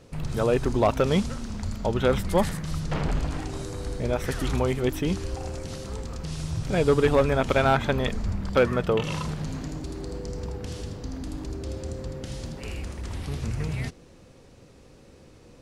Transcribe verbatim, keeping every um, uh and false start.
Ďalej je tu gluttony, obžerstvo. Jedna z takých mojich vecí. To je dobrý hlavne na prenášanie predmetov.